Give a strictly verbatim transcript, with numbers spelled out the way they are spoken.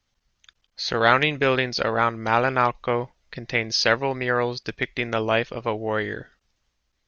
Surrounding buildings around Malinalco contain several murals depicting the life of a warrior.